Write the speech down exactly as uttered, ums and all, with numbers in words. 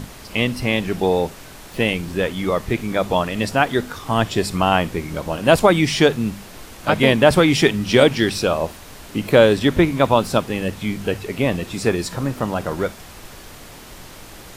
intangible things that you are picking up on, and it's not your conscious mind picking up on it. And that's why you shouldn't, again, that's why you shouldn't judge yourself, because you're picking up on something that you, that again, that you said is coming from like a rip.